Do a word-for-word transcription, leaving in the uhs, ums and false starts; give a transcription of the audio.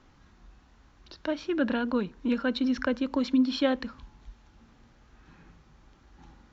спасибо дорогой я хочу дискотеку восьмидесятых